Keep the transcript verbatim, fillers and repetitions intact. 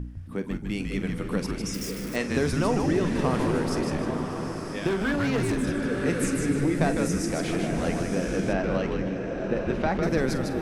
equipment being given for Christmas. And there's no real controversy there. Yeah. There really isn't. It's, we've had this discussion, like, that, that like, the, the fact that there's